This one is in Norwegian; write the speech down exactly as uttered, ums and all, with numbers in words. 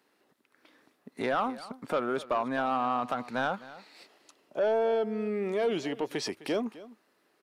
Ja, følger du Spania-tankene her? Um, jeg er usikker på fysikken.